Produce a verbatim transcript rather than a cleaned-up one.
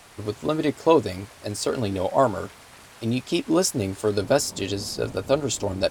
with limited clothing and certainly no armor, and you keep listening for the vestiges of the thunderstorm that